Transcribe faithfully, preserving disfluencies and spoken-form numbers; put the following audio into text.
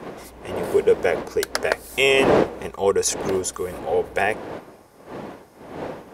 and you put the back plate back in, and all the screws going all back.